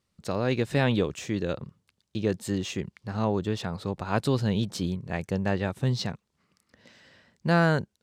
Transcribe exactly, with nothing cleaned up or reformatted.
找到一个非常有趣的一个资讯，然后我就想说把它做成一集来跟大家分享。那